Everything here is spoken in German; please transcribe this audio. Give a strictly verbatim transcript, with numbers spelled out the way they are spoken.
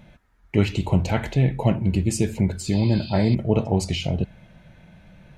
Durch die Kontakte konnten gewisse Funktionen ein- oder ausgeschaltet werden.